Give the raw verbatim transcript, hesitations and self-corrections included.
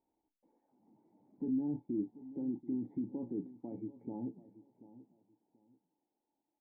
The nurses don't seem too bothered by his plight.